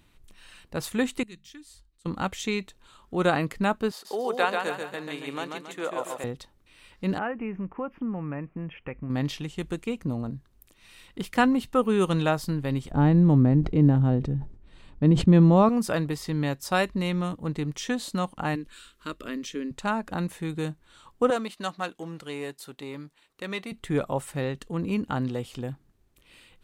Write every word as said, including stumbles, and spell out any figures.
Das flüchtige Tschüss zum Abschied oder ein knappes Oh, danke, wenn mir jemand die Tür aufhält. In all diesen kurzen Momenten stecken menschliche Begegnungen. Ich kann mich berühren lassen, wenn ich einen Moment innehalte. Wenn ich mir morgens ein bisschen mehr Zeit nehme und dem Tschüss noch ein Hab einen schönen Tag anfüge oder mich nochmal umdrehe zu dem, der mir die Tür aufhält und ihn anlächle.